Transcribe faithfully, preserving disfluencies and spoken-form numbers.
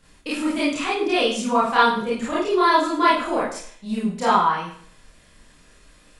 If within ten days you are found within twenty miles of my court, you die.